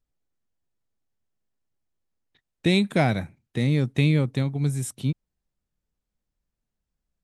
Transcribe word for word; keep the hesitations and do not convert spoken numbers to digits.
Tenho, cara. Tenho, eu tenho, eu tenho algumas skins.